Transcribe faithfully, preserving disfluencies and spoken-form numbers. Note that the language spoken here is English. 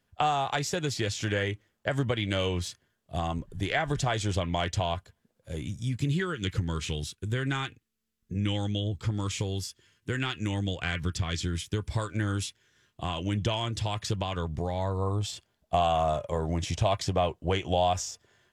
Uh, I said this yesterday. Everybody knows um, the advertisers on My Talk. Uh, you can hear it in the commercials. They're not normal commercials. They're not normal advertisers. They're partners. Uh, when Dawn talks about her bras, uh, or when she talks about weight loss,